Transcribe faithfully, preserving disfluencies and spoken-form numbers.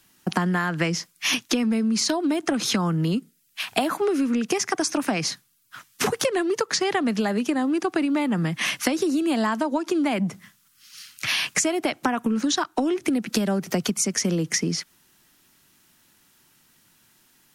τανάδες και με μισό μέτρο χιόνι έχουμε βιβλικές καταστροφές. Πού και να μην το ξέραμε δηλαδή και να μην το περιμέναμε. Θα είχε γίνει η Ελλάδα Walking Dead. Ξέρετε, παρακολουθούσα όλη την επικαιρότητα και τις εξελίξεις